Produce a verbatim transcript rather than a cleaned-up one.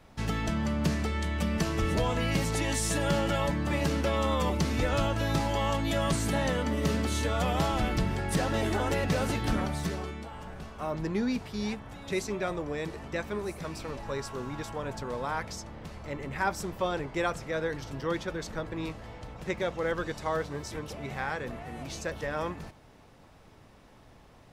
One is just an open door, the other one you're slamming shut. Tell me, honey, does it cross your mind? Um, the new E P, Chasing Down the Wind, definitely comes from a place where we just wanted to relax and, and have some fun and get out together and just enjoy each other's company, pick up whatever guitars and instruments we had, and, and we sat down